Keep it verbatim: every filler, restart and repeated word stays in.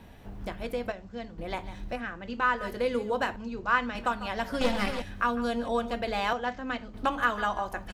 อยากให้เจ๊ไปเป็นเพื่อนหนูนี่แหละไปหามาที่บ้านเลยจะได้รู้ว่าแบบมึงอยู่บ้านไหมตอนนี้แล้วคือยังไงเอาเงินโอนกันไปแล้วแล้วทำไมต้องเอาเราออกจาก